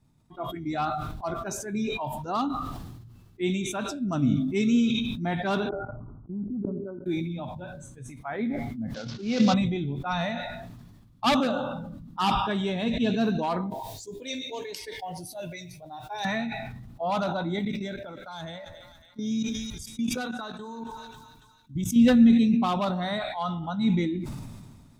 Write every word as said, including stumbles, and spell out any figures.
of India or custody of the any such money, any matter incidental to any of the specified matter. तो ये money bill होता है। अब आपका ये है कि अगर गवर्नमेंट सुप्रीम कोर्ट इस पे कॉन्स्टिट्यूशनल बेंच बनाता है और अगर ये डिक्लेयर करता है कि स्पीकर का जो डिसीजन मेकिंग पावर है ऑन मनी बिल